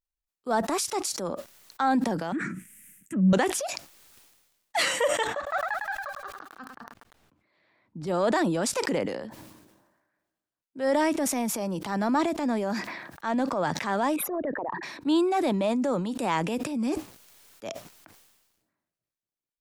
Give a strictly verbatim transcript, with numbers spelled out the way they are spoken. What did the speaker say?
私たちとあんたが友達？冗談よしてくれる？ブライト先生に頼まれたのよ。あの子はかわいそうだからみんなで面倒見てあげてねって。